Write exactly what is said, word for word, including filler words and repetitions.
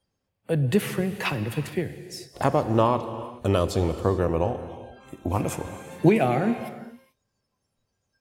a different kind of experience. How about not announcing the program at all? Wonderful. We are